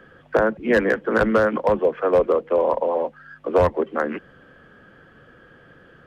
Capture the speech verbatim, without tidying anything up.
Tehát ilyen értelemben az a feladata az alkotmány